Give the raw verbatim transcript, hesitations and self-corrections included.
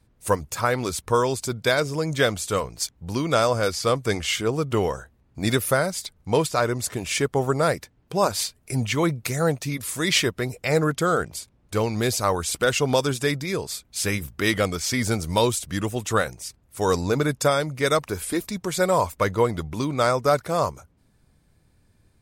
From timeless pearls to dazzling gemstones, Blue Nile has something she'll adore. Need it fast? Most items can ship overnight. Plus, enjoy guaranteed free shipping and returns. Don't miss our special Mother's Day deals. Save big on the season's most beautiful trends. For a limited time, get up to fifty percent off by going to Blue Nile dot com.